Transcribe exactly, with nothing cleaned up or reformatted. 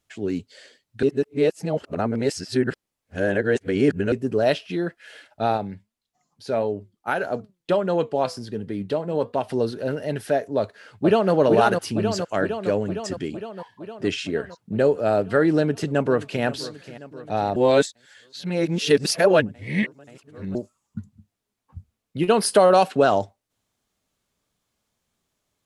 actually good. Yes, you know, but I'm a Missus Suter. And they're going to be even did last year. Um, so I, I don't know what Boston's going to be. Don't know what Buffalo's. And, and in fact, look, we don't know what a we lot of teams know, are going know, to be this year. No, uh, very limited number of camps. Uh, was you don't start off well.